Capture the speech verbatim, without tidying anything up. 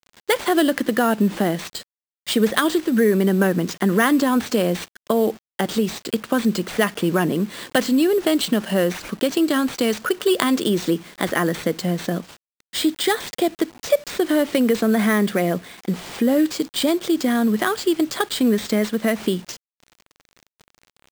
Let's have a look at the garden first. She was out of the room in a moment and ran downstairs, or at least it wasn't exactly running, but a new invention of hers for getting downstairs quickly and easily, as Alice said to herself. She just kept the tips of her fingers on the handrail and floated gently down without even touching the stairs with her feet.